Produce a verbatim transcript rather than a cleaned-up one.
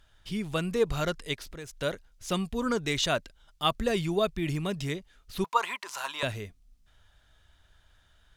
ही Vande Bharat Express तर संपूर्ण देशात आपल्या युवा पिढीमध्ये सुपरहिट झाली आहे.